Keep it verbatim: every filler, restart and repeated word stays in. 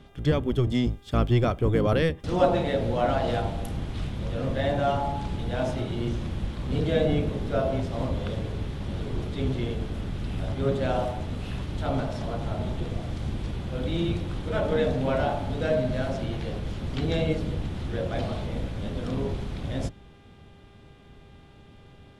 ဒုတိယဗိုလ်ချုပ်ကြီးရှာပြေးကပြောခဲ့ပါတယ်။တို့ကတကယ်ဘူဝါဒအရကျွန်တော်တိုင်းသားညီညာစီညီညာကြီးကိုကြားပြီးဆောင်တယ်။ချင်းချင်းပြောကြချမှတ်ဆောင်ထားပြီးတော့ဒီခုနပြောတဲ့ဘူဝါဒလူသားညီညာစီတဲ့ညီညာရေးဆိုတဲ့ဘိုင်းမှာကျွန်တော်တို့